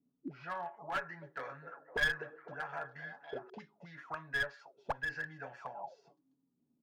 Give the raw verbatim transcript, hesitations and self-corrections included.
Jean Waddington, Ed Larrabee et Kitty Flanders sont des amis d'enfance.